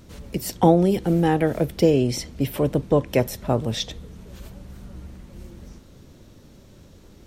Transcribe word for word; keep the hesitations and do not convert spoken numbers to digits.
It's only a matter of days before the book gets published.